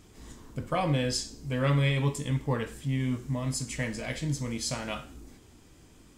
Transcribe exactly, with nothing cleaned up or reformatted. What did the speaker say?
The problem is they're only able to import a few months of transactions when you sign up.